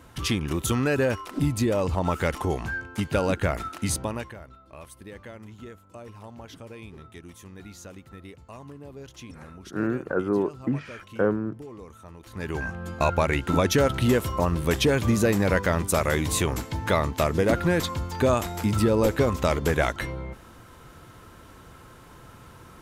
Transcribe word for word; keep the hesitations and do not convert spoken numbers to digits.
Չին լուծումները իդեալ համակարգում, իտալական, իսպանական, ավստրիական և այլ համաշխարհային ընկերությունների սալիկների ամենավերջին նմուշները իդեալ համակարգի բոլոր խանութներում, ապառիկ վաճառք և անվճար դիզայներական ծառայություն, կան տարբերակներ, կա իդեալական տարբերակ։